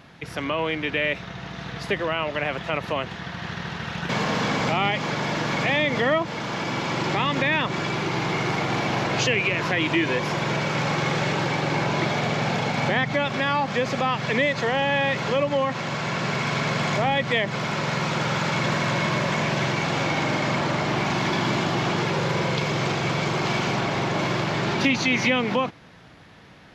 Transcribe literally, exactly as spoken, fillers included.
Some mowing today. Stick around, we're gonna have a ton of fun. All right, hey girl, calm down. I'll show you guys how you do this. Back up now, just about an inch, right? A little more. Right there. Teach these young bucks